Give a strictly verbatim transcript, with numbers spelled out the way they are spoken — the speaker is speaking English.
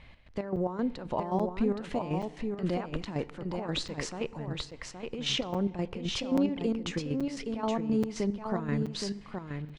Their want of all pure faith and appetite for coarse excitement is shown by continued intrigues, calumnies, and crimes.